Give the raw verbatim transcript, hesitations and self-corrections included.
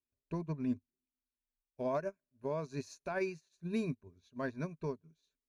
todo limpo. Ora, vós estáis limpos, mas não todos.